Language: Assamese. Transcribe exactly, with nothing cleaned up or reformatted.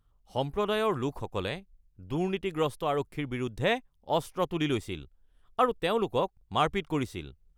সম্প্ৰদায়ৰ লোকসকলে দুৰ্নীতিগ্ৰস্ত আৰক্ষীৰ বিৰুদ্ধে অস্ত্ৰ তুলি লৈছিল আৰু তেওঁলোকক মাৰপিট কৰিছিল।